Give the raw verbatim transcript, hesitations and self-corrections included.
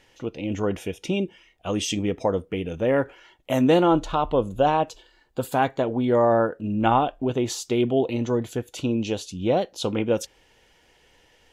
with Android fifteen. At least you can be a part of beta there. And then on top of that, the fact that we are not with a stable Android fifteen just yet. So maybe that's